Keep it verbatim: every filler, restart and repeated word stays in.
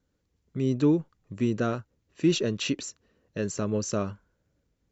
Medu Vada Fish and Chips and Samosa